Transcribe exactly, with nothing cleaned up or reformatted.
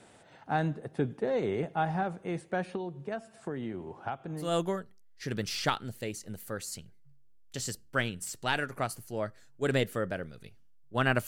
And today, I have a special guest for you. Happening. So Elgort should have been shot in the face in the first scene. Just his brain splattered across the floor would have made for a better movie. One out of